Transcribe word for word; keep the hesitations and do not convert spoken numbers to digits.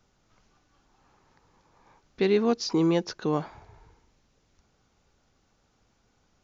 перевод с немецкого